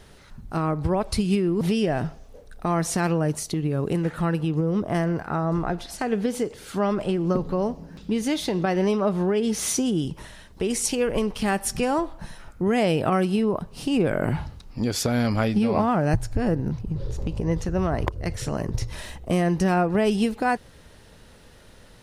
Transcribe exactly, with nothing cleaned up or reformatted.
are brought to you via our satellite studio in the Carnegie Room. And um, I've just had a visit from a local musician by the name of Ray C., based here in Catskill. Ray, are you here? Yes, I am. How you, you doing? You are. That's good. You're speaking into the mic. Excellent. And uh, Ray, you've got